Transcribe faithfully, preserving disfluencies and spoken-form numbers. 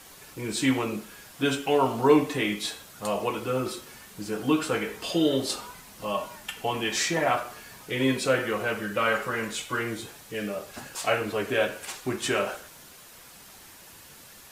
You can see when this arm rotates, uh, what it does is it looks like it pulls uh, on this shaft, and inside you'll have your diaphragm, springs, and uh, items like that, which uh,